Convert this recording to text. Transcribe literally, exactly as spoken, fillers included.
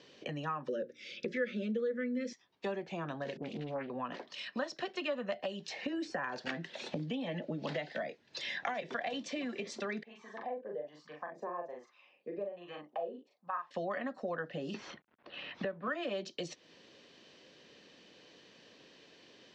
in the envelope. If you're hand delivering this, go to town and let it be anywhere you want it. Let's put together the A two size one, and then we will decorate. All right, for A two, it's three pieces of paper. They're just different sizes. You're going to need an eight by four and a quarter piece. The bridge is